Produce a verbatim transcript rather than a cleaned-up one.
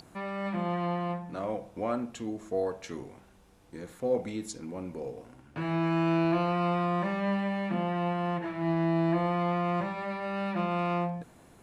Now one, two, four, two. We have four beats in one bow.